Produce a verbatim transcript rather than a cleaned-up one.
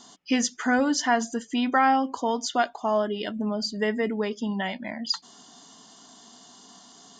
His prose has the febrile, cold-sweat quality of the most vivid waking nightmares.